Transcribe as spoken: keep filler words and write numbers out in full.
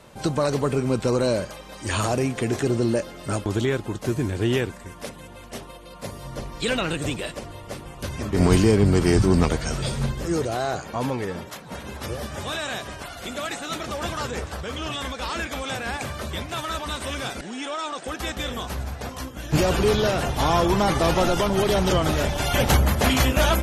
பழக்கப்பட்டிருக்குமே தவிர யாரையும் கெடுக்கிறது இல்ல. நான் முதலியார் கொடுத்தது நிறைய இருக்கு. என்ன நடக்குதுங்க? மொழியாரி மீது எதுவும் நடக்காது. ஐயோடா. ஆமாங்கய்யா. இந்த வாடி சிதம்பரத்தை விடக்கூடாது. பெங்களூர்ல நமக்கு ஆள் இருக்க போல என்ன வேணா பண்ணா சொல்லுங்க. உயிரோட அவனை கொளுத்தியே தீரணும். அப்படி இல்ல ஆ உனா தபா தபான்னு ஓடி வந்துருவானுங்க.